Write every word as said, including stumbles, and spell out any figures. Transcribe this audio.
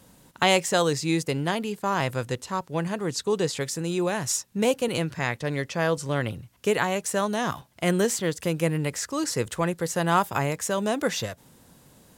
I X L is used in ninety-five of the top one hundred school districts in the U S Make an impact on your child's learning. Get I X L now, and listeners can get an exclusive twenty percent off I X L membership.